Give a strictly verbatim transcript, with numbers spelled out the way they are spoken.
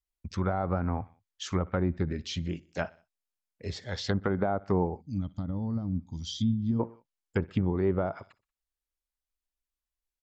pinturavano sulla parete del Civetta, e ha sempre dato una parola, un consiglio per chi voleva